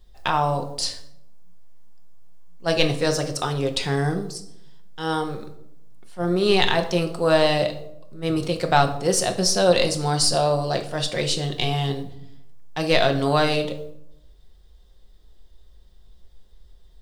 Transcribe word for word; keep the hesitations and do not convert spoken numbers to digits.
out, like, and it feels like it's on your terms. Um, for me, I think what made me think about this episode is more so like frustration, and I get annoyed